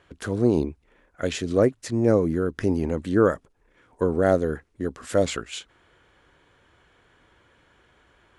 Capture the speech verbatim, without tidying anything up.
Tolene, I should like to know your opinion of Europe, or rather, your professor's.